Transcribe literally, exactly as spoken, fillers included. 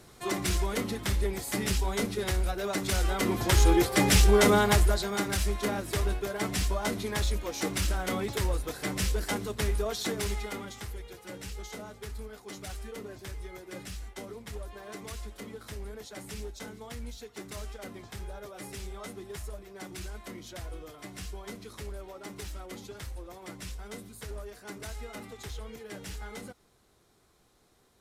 با این که دیگه نیستی، با این که انقدر وقت کردم رو خوش و ریختی مونه من از لج من از این که از یادت برم با هر کی نشین پاشو تنهایی تو باز بخند بخند تا پیداش شه اونی که همش تو فکرته تو شاید بتونه خوشبختی رو بده یه بده بارون بیاد نیاد ما که توی خونه نشستیم و چند ماهی میشه که تا کردیم کوله رو بستیم نیاز به یه سالی نبودن تو این شهر رو دارم با این که خونوادم گفت نباشه خدا من هنوز تو صدای خندت یا از تو چشام میره هنوز